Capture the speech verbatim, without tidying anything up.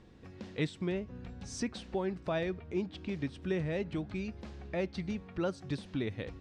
इसमें six point five inch की display है जो कि एच डी प्लस डिस्प्ले है।